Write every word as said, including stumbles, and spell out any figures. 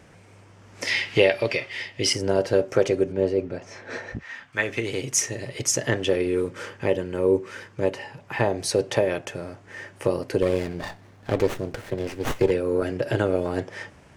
Yeah, okay, this is not a pretty good music, but maybe it's uh, it's enjoy you. I don't know, but I am so tired uh, for today, and I just want to finish this video and another one